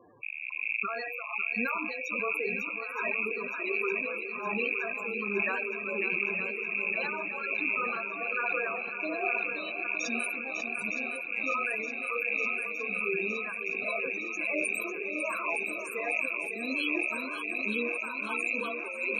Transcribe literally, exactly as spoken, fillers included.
Não deixe vocês descansarem do seu país, aumenta a sua imunidade imunidade. É uma fonte de informação natural importantíssima de organismo, de urina, é surreal, certo? Limpa, limpa, limpa.